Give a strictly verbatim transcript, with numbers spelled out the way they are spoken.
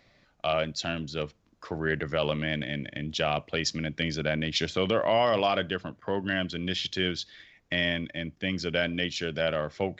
uh, in terms of career development and, and job placement and things of that nature. So there are a lot of different programs, initiatives, and and things of that nature that are focused